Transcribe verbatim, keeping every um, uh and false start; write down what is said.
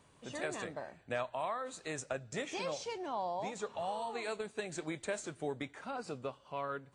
the What's your testing. Number? Now, ours is additional. Additional. These are all the other things that we've tested for because of the hard